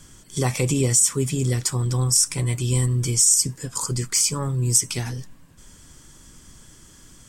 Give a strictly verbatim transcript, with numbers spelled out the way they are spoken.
l'Acadie a suivi la tendance canadienne des superproductions musicales.